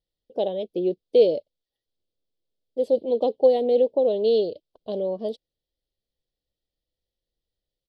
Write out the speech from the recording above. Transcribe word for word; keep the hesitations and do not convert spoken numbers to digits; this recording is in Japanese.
からねって言って、で、その学校辞める頃に、あの、はん